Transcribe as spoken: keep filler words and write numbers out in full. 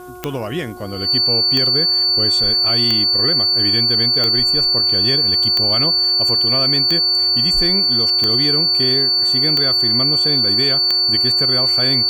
todo va bien. Cuando el equipo pierde, pues eh, hay problemas. Evidentemente Albricias, porque ayer el equipo ganó, afortunadamente, y dicen los que lo vieron que siguen reafirmándose en la idea de que este Real Jaén